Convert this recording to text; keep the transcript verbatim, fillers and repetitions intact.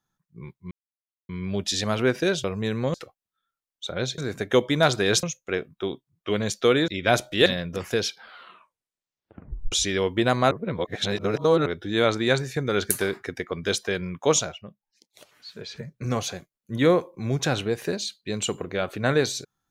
muchísimas veces los mismos, ¿sabes? Dice, ¿qué opinas de esto? Tú, tú en stories y das pie. Entonces, si opinan mal, porque sobre todo lo que tú llevas días diciéndoles que te, que te contesten cosas, ¿no? Sí, sí. No sé. Yo muchas veces pienso, porque al final es